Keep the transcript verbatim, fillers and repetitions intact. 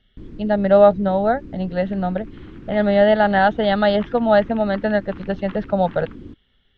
In the Middle of Nowhere, en inglés el nombre, en el medio de la nada se llama, y es como ese momento en el que tú te sientes como perdido.